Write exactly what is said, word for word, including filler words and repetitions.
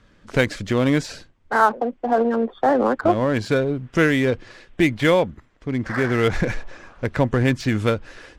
Thanks for joining us. Oh, thanks for having me on the show, Michael. No worries. A uh, very uh, big job putting together a, a comprehensive uh,